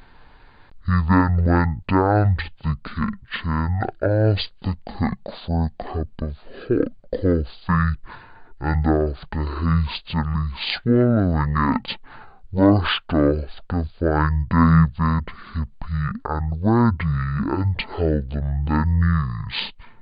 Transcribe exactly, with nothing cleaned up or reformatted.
He then went down to the kitchen, asked the cook for a cup of hot coffee, and after hastily swallowing it, rushed off to find David, Hippy and Reddy and tell them the news.